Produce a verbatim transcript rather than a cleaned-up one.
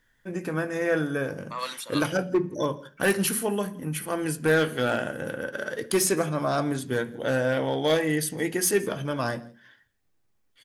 دي كمان هي اللي هو اللي مش اللي حدد. اه قالت نشوف والله، نشوف عم سباغ آه، كسب احنا مع عم سباغ، آه والله اسمه ايه كسب احنا معاه.